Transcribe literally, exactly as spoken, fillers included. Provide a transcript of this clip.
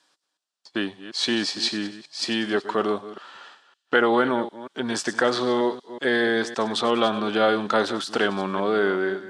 Sí, sí, sí, sí, sí, de acuerdo. Pero bueno, en este caso eh, estamos hablando ya de un caso extremo, ¿no? De, de-